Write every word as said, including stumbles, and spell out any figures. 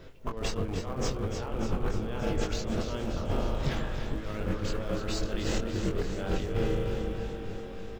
Marcel Johnson has been with Matthew for some time now. We are in our study through the book of Matthew.